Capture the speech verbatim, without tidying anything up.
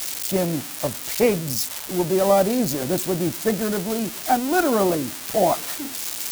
skin of pigs, it will be a lot easier. This would be figuratively and literally pork.